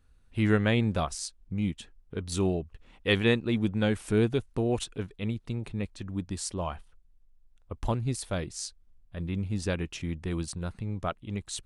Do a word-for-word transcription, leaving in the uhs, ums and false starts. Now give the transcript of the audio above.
He remained thus, mute, absorbed, evidently with no further thought of anything connected with this life. Upon his face and in his attitude there was nothing but inexpressible